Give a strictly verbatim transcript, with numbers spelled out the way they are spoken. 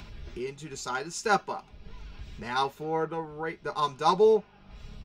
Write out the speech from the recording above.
into the side of step up. Now for the right, the um double.